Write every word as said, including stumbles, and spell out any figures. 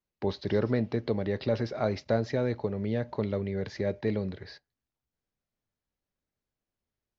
Posteriormente tomaría clases a distancia de economía con la Universidad de Londres.